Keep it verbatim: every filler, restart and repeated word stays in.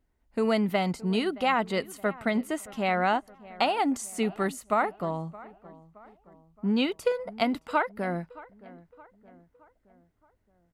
who invent new gadgets for Princess Cara and Super Sparkle. Newton and Parker.